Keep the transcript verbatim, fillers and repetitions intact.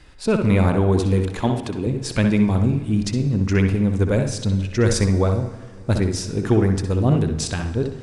Certainly I had always lived comfortably, spending money, eating and drinking of the best, and dressing well, that is, according to the London standard.